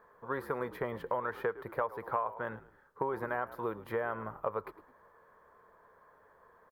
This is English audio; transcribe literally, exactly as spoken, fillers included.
recently changed ownership to Kelsey Kaufman, who is an absolute gem of a